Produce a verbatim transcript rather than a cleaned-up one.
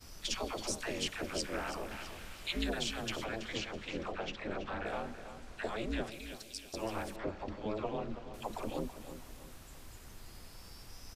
és csatlakozz te is, kedves virágod. Ingyenesen csak a legfrissebb két adást éred már el, de ha innen feliratkozol az online oldalon, akkor ott